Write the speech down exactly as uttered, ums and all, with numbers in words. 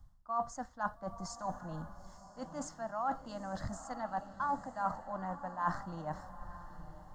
Kaapse vlakte te stop nie. Dit is verraad teenoor gesinne wat elke dag onder beleg leef.